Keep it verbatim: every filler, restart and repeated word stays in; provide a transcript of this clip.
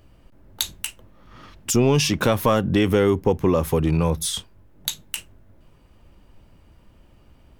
Tuwon shinkafa dey very popular for the north.